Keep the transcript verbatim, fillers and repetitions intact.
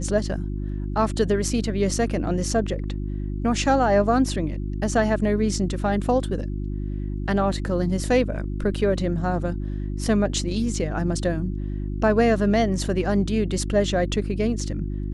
this letter, after the receipt of your second on this subject, nor shall I of answering it, as I have no reason to find fault with it. An article in his favour procured him, however, so much the easier, I must own, by way of amends for the undue displeasure I took against him,